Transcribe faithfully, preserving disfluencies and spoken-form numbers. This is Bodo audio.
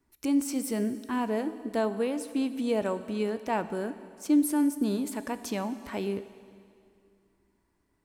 टीन सिजन आरो द वेज वी वेयरआव बियो दाबो सिम्पसन्सनि साखाथियाव थायो।